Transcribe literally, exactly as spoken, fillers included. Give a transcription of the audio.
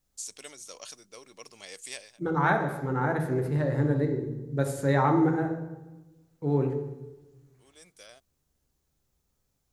بس بيراميدز لو اخد الدوري برضه ما هي فيها ما انا اهانه. عارف ما انا عارف ان فيها اهانه ليه، بس يا عم قول. قول انت.